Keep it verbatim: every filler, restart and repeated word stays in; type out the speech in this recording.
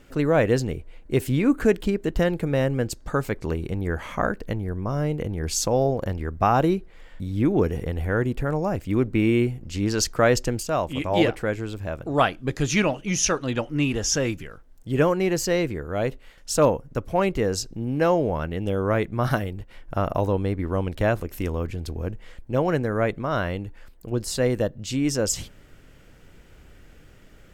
right, isn't he? If you could keep the Ten Commandments perfectly in your heart and your mind and your soul and your body, you would inherit eternal life. You would be Jesus Christ himself with all yeah. the treasures of heaven. Right, because you don't. You certainly don't need a Savior. You don't need a Savior, right? So the point is, no one in their right mind, uh, although maybe Roman Catholic theologians would, no one in their right mind would say that Jesus